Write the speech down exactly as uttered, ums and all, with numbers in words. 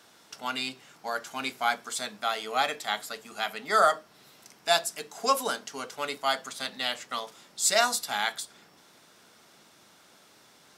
twenty or a twenty-five percent value-added tax like you have in Europe, that's equivalent to a twenty-five percent national sales tax.